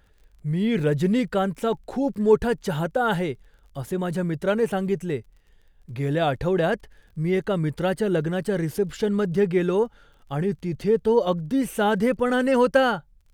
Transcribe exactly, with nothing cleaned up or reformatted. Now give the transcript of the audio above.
मी रजनीकांतचा खूप मोठा चाहता आहे असे माझ्या मित्राने सांगितले. गेल्या आठवड्यात मी एका मित्राच्या लग्नाच्या रिसेप्शनमध्ये गेलो आणि तिथे तो अगदी साधेपणाने होता.